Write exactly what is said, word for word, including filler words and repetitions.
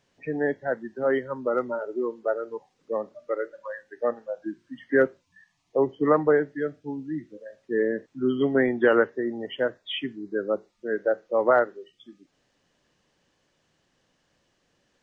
ممکنه تهدیدهایی هم برای مردم، برای نخبگان، برای نمایندگان مجلس پیش بیاد و اصولا باید بیان توضیح بدن که لزوم این جلسه این نشست چی بوده و دستاوردش چی بوده.